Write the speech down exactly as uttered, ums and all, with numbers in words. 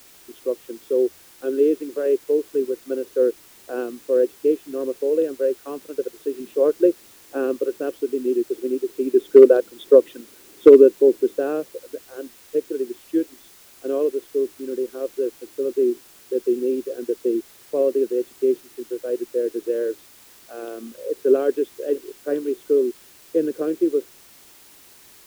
instruction. So I'm liaising very closely with Minister um, for Education, Norma Foley. I'm very confident of a decision shortly, um, but it's absolutely needed because we need to see the school at construction so that both the staff and particularly the students and all of the school community have the facilities that they need and that the quality of the education is provided there deserves. Um, it's the largest primary school in the county with